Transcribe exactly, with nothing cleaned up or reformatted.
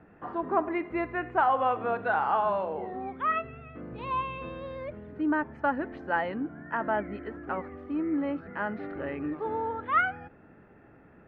So komplizierte Zauberwörter auch. Sie mag zwar hübsch sein, aber sie ist auch ziemlich anstrengend.